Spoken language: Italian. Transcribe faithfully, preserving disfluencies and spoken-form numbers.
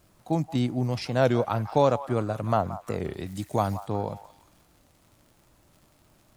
conti uno scenario ancora più allarmante di quanto